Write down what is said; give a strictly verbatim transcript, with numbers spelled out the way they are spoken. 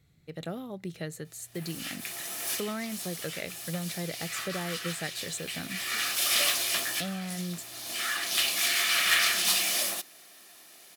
save it all because it's the demon. So Lorien's like, okay, we're going to try to expedite this exorcism. And